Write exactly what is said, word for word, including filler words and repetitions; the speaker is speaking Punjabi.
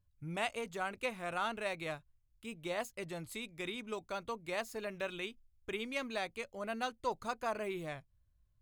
ਮੈਂ ਇਹ ਜਾਣ ਕੇ ਹੈਰਾਨ ਰਹਿ ਗਿਆ ਕਿ ਗੈਸ ਏਜੰਸੀ ਗ਼ਰੀਬ ਲੋਕਾਂ ਤੋਂ ਗੈਸ ਸਿਲੰਡਰ ਲਈ ਪ੍ਰੀਮੀਅਮ ਲੈ ਕੇ ਉਨ੍ਹਾਂ ਨਾਲ ਧੋਖਾ ਕਰ ਰਹੀ ਹੈ।